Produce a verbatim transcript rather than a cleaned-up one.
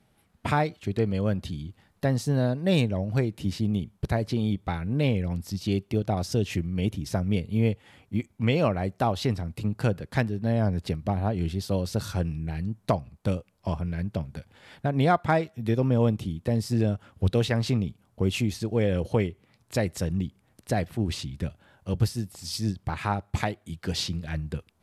拍绝对没问题，但是呢，内容会提醒你，不太建议把内容直接丢到社群媒体上面，因为没有来到现场听课的，看着那样的简报，它有些时候是很难懂的哦，很难懂的。那你要拍也都没有问题，但是呢，我都相信你回去是为了会再整理、再复习的，而不是只是把它拍一个心安的。